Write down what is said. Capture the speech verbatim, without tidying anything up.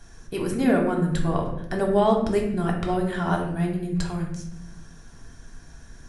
It was nearer one than twelve, and a wild bleak night blowing hard and raining in torrents.